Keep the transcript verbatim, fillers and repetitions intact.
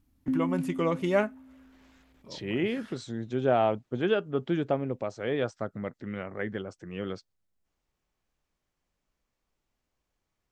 diploma en psicología. Oh, Sí, pues yo ya, pues yo ya lo tuyo también lo pasé, ya hasta convertirme en el rey de las tinieblas.